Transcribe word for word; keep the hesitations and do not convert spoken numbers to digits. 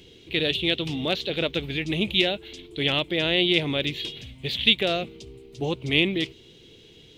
के रैशनिया तो मस्ट, अगर अब तक विज़िट नहीं किया तो यहाँ पे आएँ। ये हमारी हिस्ट्री का बहुत मेन एक